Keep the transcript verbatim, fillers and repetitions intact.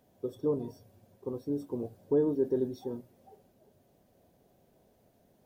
Los clones, conocidos como "juegos de televisión".